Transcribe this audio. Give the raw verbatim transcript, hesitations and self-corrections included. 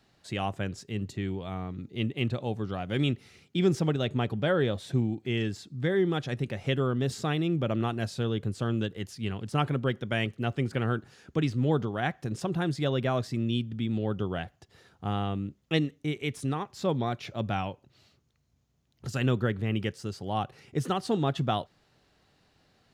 the offense into um, in, into overdrive. I mean, even somebody like Michael Barrios, who is very much, I think, a hit or a miss signing, but I'm not necessarily concerned that it's, you know, it's not going to break the bank. Nothing's going to hurt, but he's more direct. And sometimes the L A Galaxy need to be more direct. Um, and it, it's not so much about, because I know Greg Vanney gets this a lot, it's not so much about